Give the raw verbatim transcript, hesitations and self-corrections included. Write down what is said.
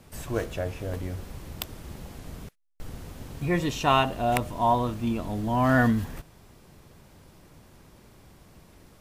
switch I showed you. Here's a shot of all of the alarm